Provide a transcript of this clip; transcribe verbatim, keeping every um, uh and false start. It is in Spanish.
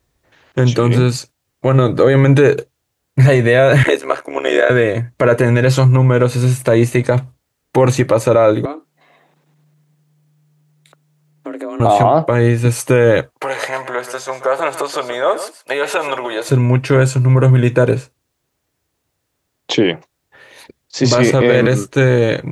Sí, Entonces, bueno, obviamente la idea es más como una idea de, para tener esos números, esas estadísticas, por si pasara algo. Porque bueno, si un ah, país, este, por ejemplo, este es un caso en Estados Unidos, ellos se enorgullecen mucho de esos números militares. sí, sí, sí. Vas a ver em, este,